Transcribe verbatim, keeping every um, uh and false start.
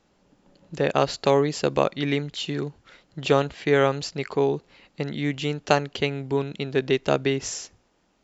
There Are stories about Elim Chew John Fearns Nicoll and Eugene Tan Kheng Boon in The Database